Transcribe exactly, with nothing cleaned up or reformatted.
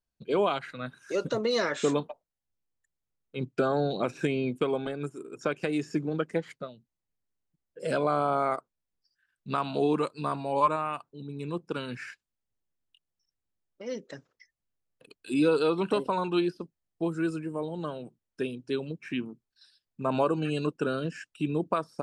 Eu acho, né? Eu também acho. Pelo... Então, assim, pelo menos. Só que aí, segunda questão. Ela namora, namora um menino trans. Eita. E eu, eu não tô Aí. falando isso por juízo de valor, não. Tem, tem um motivo. Namora um menino trans que no passado